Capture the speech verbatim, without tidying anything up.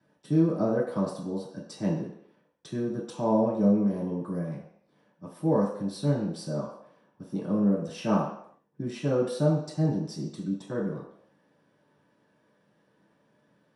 Two other constables attended to the tall young man in gray. A fourth concerned himself with the owner of the shop, who showed some tendency to be turbulent.